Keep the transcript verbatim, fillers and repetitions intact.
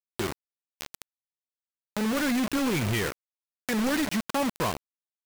And what are you doing here? And where did you come from?